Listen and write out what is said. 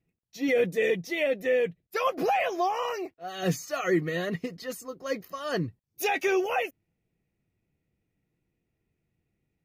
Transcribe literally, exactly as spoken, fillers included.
Geodude, Geodude, don't play along! Uh, sorry, man. It just looked like fun. Deku, why?